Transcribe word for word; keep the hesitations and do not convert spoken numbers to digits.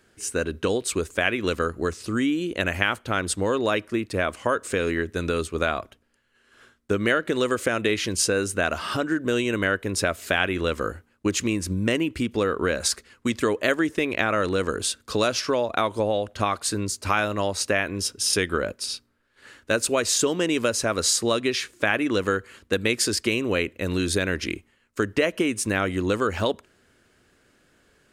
that adults with fatty liver were three and a half times more likely to have heart failure than those without. The American Liver Foundation says that one hundred million Americans have fatty liver, which means many people are at risk. We throw everything at our livers: cholesterol, alcohol, toxins, Tylenol, statins, cigarettes. That's why so many of us have a sluggish, fatty liver that makes us gain weight and lose energy. For decades now, your liver helped